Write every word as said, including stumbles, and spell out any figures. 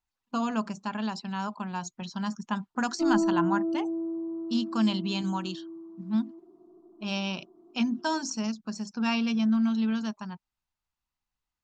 todo lo que está relacionado con las personas que están próximas a la muerte y con el bien morir. Ujú. Eh, entonces, pues estuve ahí leyendo unos libros de tanatóloga